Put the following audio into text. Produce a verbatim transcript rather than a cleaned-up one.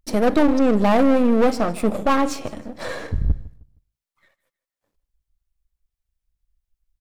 钱的动力来源于我想去花钱。